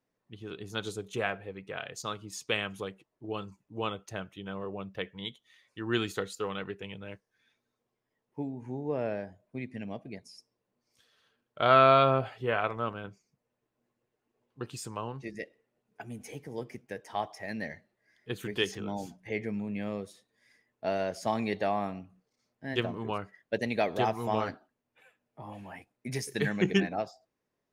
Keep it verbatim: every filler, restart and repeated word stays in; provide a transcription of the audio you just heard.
Because he's not just a jab heavy guy. It's not like he spams like one one attempt, you know, or one technique. He really starts throwing everything in there. Who who uh who do you pin him up against? Uh yeah, I don't know, man. Ricky Simón. Dude, that, I mean, take a look at the top ten there. It's Ricky ridiculous. Simón, Pedro Munoz, uh, Song Yadong, eh, Umar. But then you got Rob Font. Oh my, just the Nurmagomedov.